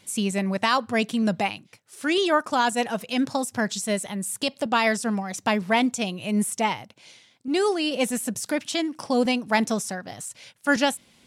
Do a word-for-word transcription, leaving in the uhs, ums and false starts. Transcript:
season without breaking the bank. Free your closet of impulse purchases and skip the buyer's remorse by renting instead. Nuuly is a subscription clothing rental service. For just